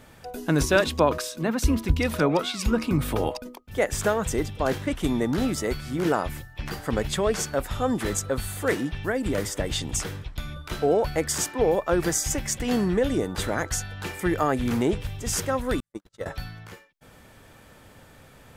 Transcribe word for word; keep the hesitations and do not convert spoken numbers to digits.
And the search box never seems to give her what she's looking for. Get started by picking the music you love from a choice of hundreds of free radio stations. Or explore over sixteen million tracks through our unique Discovery feature.